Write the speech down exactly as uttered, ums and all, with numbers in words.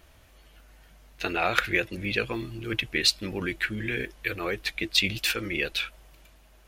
Danach werden wiederum nur die besten Moleküle erneut gezielt vermehrt.